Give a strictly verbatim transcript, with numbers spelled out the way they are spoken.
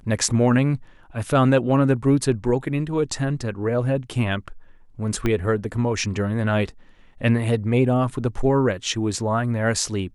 Next morning, I found that one of the brutes had broken into a tent at Railhead Camp, whence we had heard the commotion during the night, and had made off with the poor wretch who was lying there asleep.